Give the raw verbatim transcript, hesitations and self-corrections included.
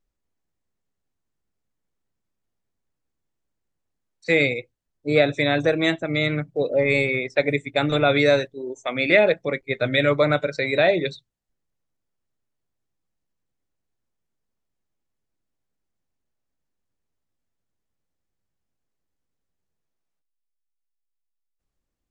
Sí, y al final terminas también eh, sacrificando la vida de tus familiares porque también los van a perseguir a ellos.